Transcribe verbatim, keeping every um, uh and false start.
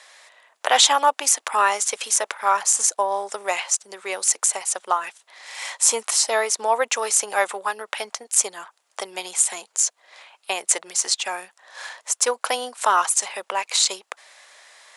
But I shall not be surprised if he surpasses all the rest in the real success of life, since there is more rejoicing over one repentant sinner than many saints," answered Missus Joe, still clinging fast to her black sheep.